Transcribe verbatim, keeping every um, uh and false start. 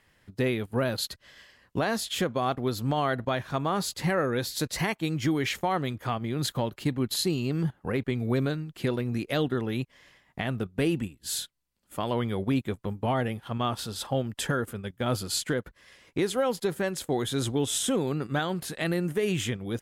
day of rest. Last Shabbat was marred by Hamas terrorists attacking Jewish farming communes called kibbutzim, raping women, killing the elderly and the babies. Following a week of bombarding Hamas's home turf in the Gaza Strip, Israel's defense forces will soon mount an invasion with